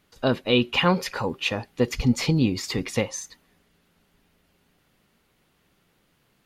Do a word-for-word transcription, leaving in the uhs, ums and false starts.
of a counterculture that continues to exist.